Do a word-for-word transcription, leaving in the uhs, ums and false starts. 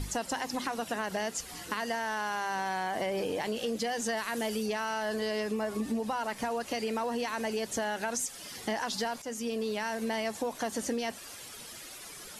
ترتأت محافظة الغابات على يعني إنجاز عملية مباركة وكريمة، وهي عملية غرس أشجار تزيينية ما يفوق ثلاثمائة